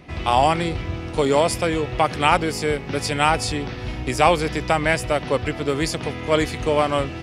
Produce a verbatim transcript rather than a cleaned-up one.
a oni koji ostaju pak nadaju se da će naći i zauzeti ta mesta koja pripadaju visoko kvalifikovanoj